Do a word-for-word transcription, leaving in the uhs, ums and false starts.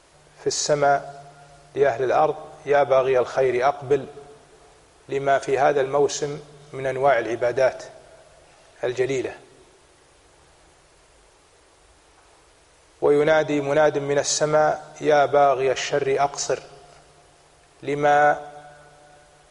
في السماء لأهل الأرض: يا باغي الخير أقبل، لما في هذا الموسم من أنواع العبادات الجليلة. وينادي مناد من السماء: يا باغي الشر أقصر، لما